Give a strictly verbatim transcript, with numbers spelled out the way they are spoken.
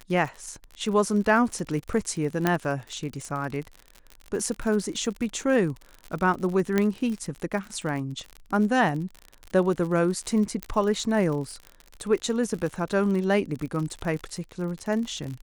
Yes, she was undoubtedly prettier than ever, she decided, but suppose it should be true about the withering heat of the gas range. And then there were the rose-tinted polished nails, to which Elizabeth had only lately begun to pay particular attention.